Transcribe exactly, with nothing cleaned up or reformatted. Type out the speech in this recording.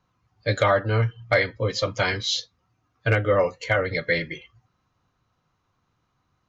a gardener I employed sometimes, and a girl carrying a baby.